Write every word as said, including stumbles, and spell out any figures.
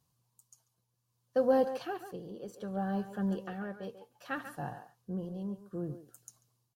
The word "Kafi" is derived from the Arabic "Kafa", meaning "group".